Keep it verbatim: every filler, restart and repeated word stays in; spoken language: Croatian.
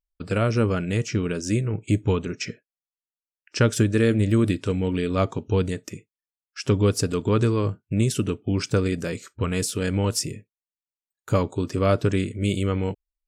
odražava nečiju razinu i područje. Čak su i drevni ljudi to mogli lako podnijeti. Što god se dogodilo, nisu dopuštali da ih ponesu emocije. Kao kultivatori mi imamo